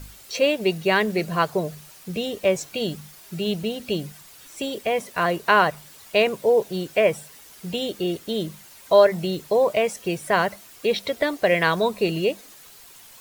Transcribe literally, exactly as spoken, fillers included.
छह विज्ञान विभागों D S T, D B T, C S I R, M O E S, D A ई और D O S के साथ इष्टतम परिणामों के लिए